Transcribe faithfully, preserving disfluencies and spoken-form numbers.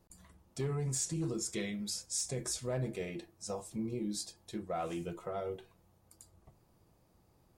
During Steelers games, Styx Renegade is often used to rally the crowd.